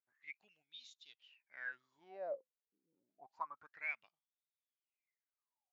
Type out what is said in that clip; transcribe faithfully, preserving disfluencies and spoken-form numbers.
в якому місті є от саме потреба.